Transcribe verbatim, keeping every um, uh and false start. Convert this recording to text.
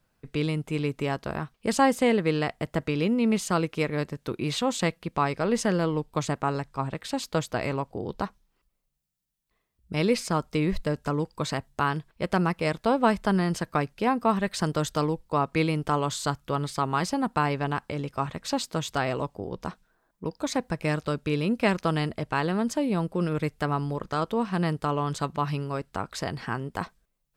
pilin tilitietoja ja sai selville, että pilin nimissä oli kirjoitettu iso sekki paikalliselle lukkosepälle kahdeksastoista elokuuta. Melissa otti yhteyttä lukkoseppään ja tämä kertoi vaihtaneensa kaikkiaan kahdeksantoista lukkoa pilin talossa tuona samaisena päivänä eli kahdeksastoista elokuuta. Lukkoseppä kertoi pilin kertoneen epäilevänsä jonkun yrittävän murtautua hänen talonsa vahingoittaakseen häntä.